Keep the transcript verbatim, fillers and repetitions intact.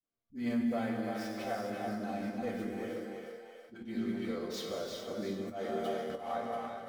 The inviters carry the night everywhere. The beautiful girls first for the invited bride.